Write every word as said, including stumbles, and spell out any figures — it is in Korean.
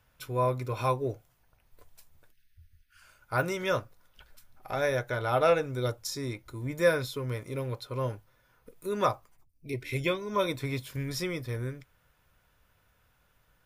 좋아하기도 하고, 아니면 아예 약간 라라랜드 같이 그 위대한 쇼맨 이런 것처럼 음악, 이게 배경음악이 되게 중심이 되는